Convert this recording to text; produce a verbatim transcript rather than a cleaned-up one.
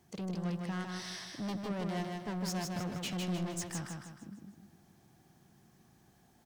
Dream dva nepojede pouze pro účely Německa.